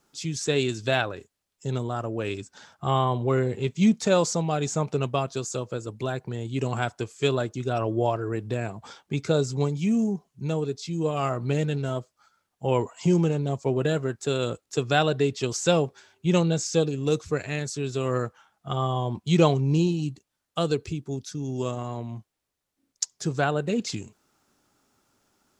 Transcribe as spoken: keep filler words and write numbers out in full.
you say is valid in a lot of ways, um, where if you tell somebody something about yourself as a Black man, you don't have to feel like you got to water it down, because when you know that you are man enough or human enough or whatever to, to validate yourself, you don't necessarily look for answers, or um, you don't need other people to, um, to validate you.